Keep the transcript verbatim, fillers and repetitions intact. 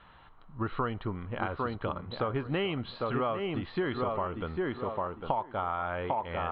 referring to him as referring his gun. So his names so throughout his names the series so far have been Hawkeye, Hawkeye and